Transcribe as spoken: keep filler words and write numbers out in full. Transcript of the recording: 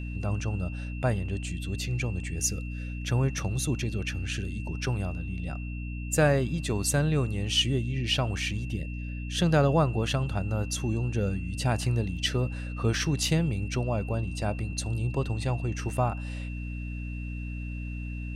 当中呢，扮演着举足轻重的角色，成为重塑这座城市的一股重要的力量。在一九三六年十月一日上午十一点，盛大的万国商团呢，簇拥着余洽清的礼车和数千名中外观礼嘉宾，从宁波同乡会出发，